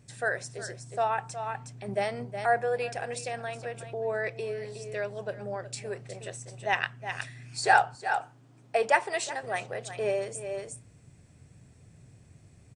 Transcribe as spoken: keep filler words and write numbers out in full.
first? Is it thought, thought, and then our ability to understand language, or is there a little bit more to it than just that? So, so a definition of language is, is